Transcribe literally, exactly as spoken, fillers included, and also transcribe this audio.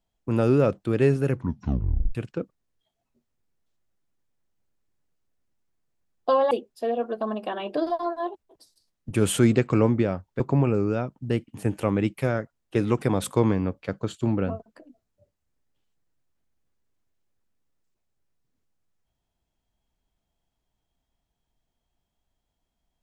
Una duda, tú eres de República, ¿cierto? Hola, sí, soy de República Dominicana. ¿Y tú de dónde eres? Yo soy de Colombia, pero como la duda de Centroamérica, ¿qué es lo que más comen o qué acostumbran? Ok.